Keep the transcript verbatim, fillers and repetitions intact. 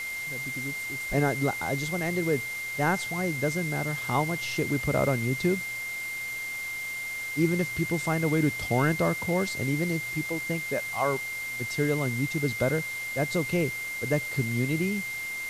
because it's, it's and I, I just want to end it with, that's why it doesn't matter how much shit we put out on YouTube. Even if people find a way to torrent our course, and even if people think that our material on YouTube is better, that's okay. But that community